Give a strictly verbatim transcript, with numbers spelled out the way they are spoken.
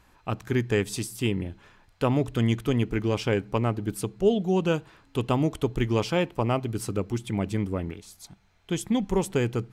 открытая в системе. Тому, кто никто не приглашает, понадобится полгода, то тому, кто приглашает, понадобится, допустим, один-два месяца. То есть, ну, просто это